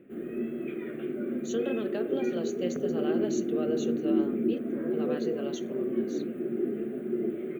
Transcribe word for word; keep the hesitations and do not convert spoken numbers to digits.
Són remarcables les testes alades situades sota el pit, a la base de les columnes.